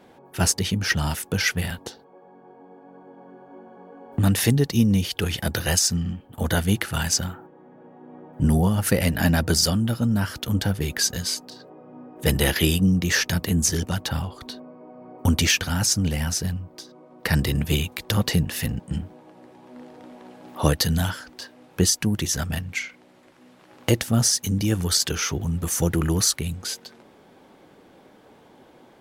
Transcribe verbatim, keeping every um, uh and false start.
was dich im Schlaf beschwert. Man findet ihn nicht durch Adressen oder Wegweiser. Nur wer in einer besonderen Nacht unterwegs ist, wenn der Regen die Stadt in Silber taucht und die Straßen leer sind, kann den Weg dorthin finden. Heute Nacht bist du dieser Mensch. Etwas in dir wusste schon, bevor du losgingst.